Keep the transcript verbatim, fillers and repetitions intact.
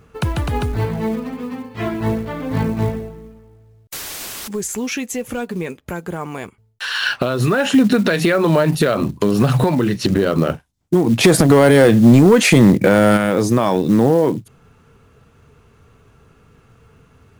Вы слушаете фрагмент программы. А знаешь ли ты Татьяну Монтян? Знакома ли тебе она? Ну, честно говоря, не очень э, знал, но...